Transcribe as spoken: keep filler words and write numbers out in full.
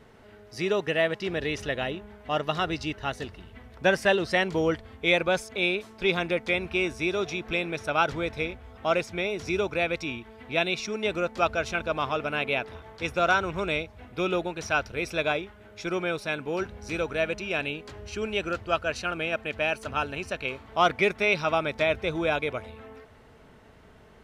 Zero gravity में race लगाई और वहां भी जीत हासिल की। दरअसल उसेन बोल्ट एयरबस ए थ्री टेन के जीरो जी प्लेन में सवार हुए थे और इसमें जीरो ग्रेविटी यानी शून्य गुरुत्वाकर्षण का माहौल बनाया गया था। इस दौरान उन्होंने दो लोगों के साथ रेस लगाई। शुरू में उसेन बोल्ट जीरो ग्रेविटी यानी शून्य गुरुत्वाकर्षण में अपने पैर संभाल नहीं सके और गिरते हवा में तैरते हुए आगे बढ़े।